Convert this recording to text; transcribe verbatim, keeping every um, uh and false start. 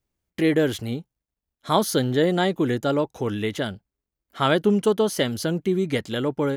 Traders न्ही? हांव संजय नायक उलयतालों खोर्लेच्यान. हांवें तुमचो तो सॅमसंग टीव्ही घेतलेलो पळय.